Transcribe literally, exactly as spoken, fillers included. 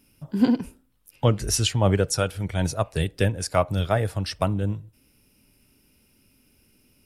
Und es ist schon mal wieder Zeit für ein kleines Update, denn es gab eine Reihe von spannenden